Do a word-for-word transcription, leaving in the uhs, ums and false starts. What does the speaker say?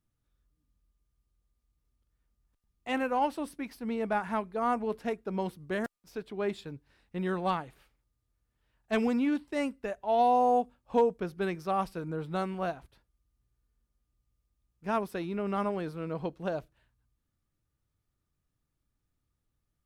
And it also speaks to me about how God will take the most barren situation in your life. And when you think that all hope has been exhausted and there's none left, God will say, you know, not only is there no hope left,